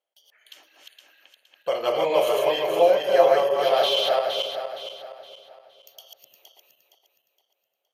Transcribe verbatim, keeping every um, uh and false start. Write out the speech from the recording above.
Per damunt del fornícul hi ha l'aigua.